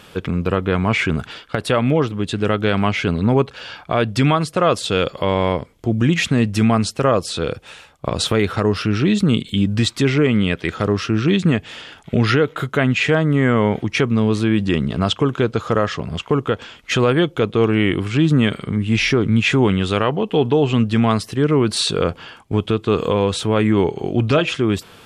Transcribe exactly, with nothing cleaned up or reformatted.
обязательно дорогая машина. Хотя, может быть, и дорогая машина. Но вот демонстрация, публичная демонстрация своей хорошей жизни и достижение этой хорошей жизни уже к окончанию учебного заведения. Насколько это хорошо, насколько человек, который в жизни еще ничего не заработал, должен демонстрировать вот эту свою удачливость.